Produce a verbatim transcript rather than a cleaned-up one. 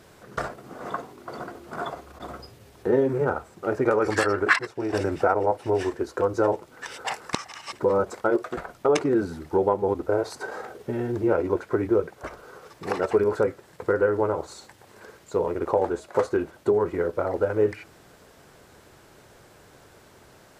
And yeah, I think I like him better this way than in Battle Ops mode with his guns out. But I, I like his robot mode the best. And yeah, he looks pretty good. And that's what he looks like compared to everyone else. So I'm going to call this busted door here battle damage.